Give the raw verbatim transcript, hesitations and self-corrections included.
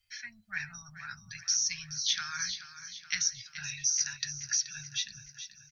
and gravel around it seemed charred as if by a sudden explosion.